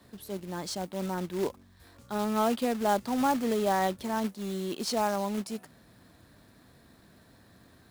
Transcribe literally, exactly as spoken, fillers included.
kupsogina shadonandu nga kebla thongma dilya kirangi isharawangji